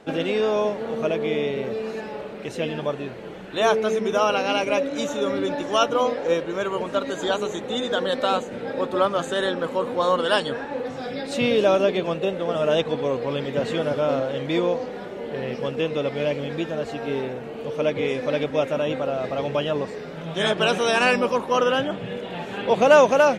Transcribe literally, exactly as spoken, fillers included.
Detenido, ojalá que, que sea lindo partido. Lea, estás invitado a la Gala Crack Easy dos mil veinticuatro. Eh, primero preguntarte si vas a asistir y también estás postulando a ser el mejor jugador del año. Sí, la verdad que contento. Bueno, agradezco por, por la invitación acá en vivo. Eh, contento la primera vez que me invitan, así que ojalá que, ojalá que pueda estar ahí para, para acompañarlos. ¿Tienes esperanza de ganar el mejor jugador del año? Ojalá, ojalá.